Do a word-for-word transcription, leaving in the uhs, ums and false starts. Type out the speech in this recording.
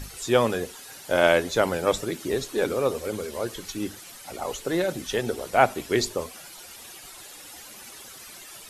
eh, diciamo, le nostre richieste, allora dovremmo rivolgerci all'Austria dicendo: guardate, questo